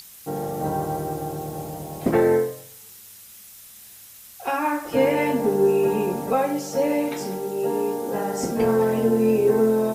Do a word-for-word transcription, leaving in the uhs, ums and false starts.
I can't believe what you said to me last night. We were